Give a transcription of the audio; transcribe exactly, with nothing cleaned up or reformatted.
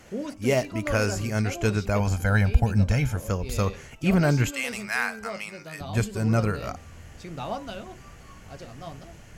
yet because he understood that that was a very important day for Philip. So even understanding that, I mean, just another... Uh, 지금 나왔나요? 아직 안 나왔나?